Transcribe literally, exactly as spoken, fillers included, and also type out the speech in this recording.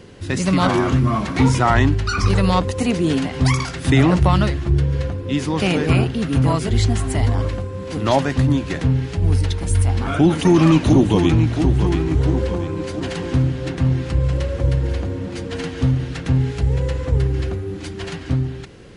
Festival. Dizajn. Idemo tribine. Film. Da ponovim. Izložbe. T V i video. Pozorišna scena. Nove knjige. Muzička scena. Kulturni krugovi. Kulturni krugovi.